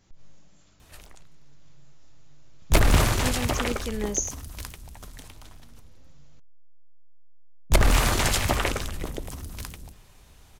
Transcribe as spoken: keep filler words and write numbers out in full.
телекинез.